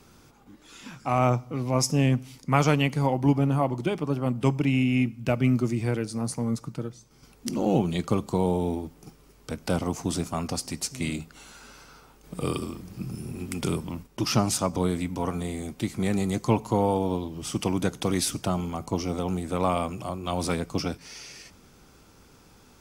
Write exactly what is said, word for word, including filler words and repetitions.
A vlastne máš aj nejakého obľúbeného, alebo kto je podľa teba dobrý dubbingový herec na Slovensku teraz? No, niekoľko. Peter Rufus je fantastický. Dušan Sabo je výborný. Tých mien je niekoľko. Sú to ľudia, ktorí sú tam akože veľmi veľa a naozaj akože